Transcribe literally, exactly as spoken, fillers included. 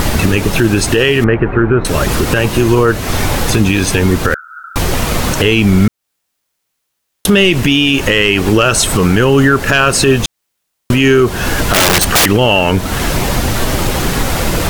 to make it through this day, to make it through this life. We thank you, Lord. It's in Jesus' name we pray. Amen. This may be a less familiar passage to you. Uh, it's pretty long.